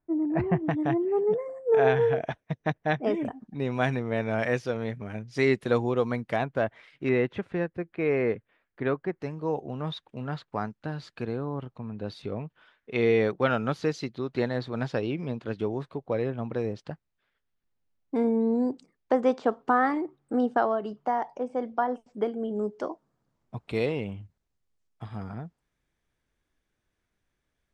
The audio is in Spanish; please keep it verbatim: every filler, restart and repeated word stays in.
Ajá. Esa. Ni más ni menos, eso mismo. Sí, te lo juro, me encanta. Y de hecho, fíjate que creo que tengo unos, unas cuantas, creo, recomendación. Eh, bueno, no sé si tú tienes unas ahí mientras yo busco cuál es el nombre de esta. Mm, pues de Chopin, mi favorita es el Vals del Minuto. Ok, ajá.